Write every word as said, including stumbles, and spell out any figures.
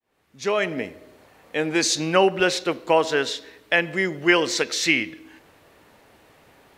Join me in this noblest of causes, and we will succeed.